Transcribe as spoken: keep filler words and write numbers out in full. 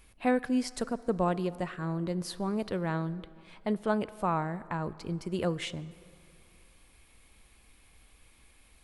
Heracles took up the body of the hound and swung it around and flung it far out into the ocean.